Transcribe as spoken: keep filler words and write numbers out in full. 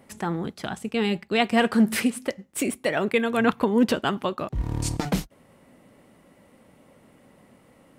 gusta mucho, así que me voy a quedar con Twisted Sister, aunque no conozco mucho tampoco.